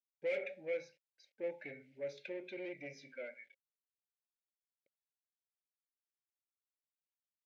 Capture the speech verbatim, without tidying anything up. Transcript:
What was spoken was totally disregarded.